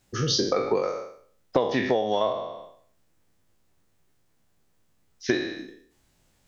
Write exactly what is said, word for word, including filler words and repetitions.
Je sais pas quoi. Tant pis pour moi. C'est...